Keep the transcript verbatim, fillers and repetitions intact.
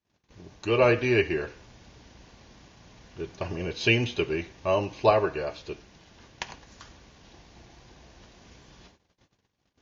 good idea here. It, I mean, it seems to be. I'm flabbergasted.